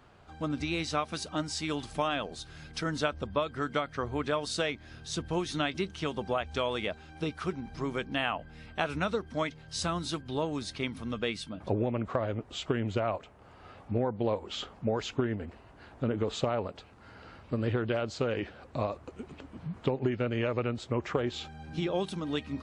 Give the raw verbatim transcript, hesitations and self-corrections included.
when the D A's office unsealed files. Turns out the bug heard Doctor Hodel say, "Supposing I did kill the Black Dahlia." They couldn't prove it now. At another point, sounds of blows came from the basement. A woman cry, screams out. More blows, more screaming. Then it goes silent. Then they hear Dad say, uh, don't leave any evidence, no trace. He ultimately concluded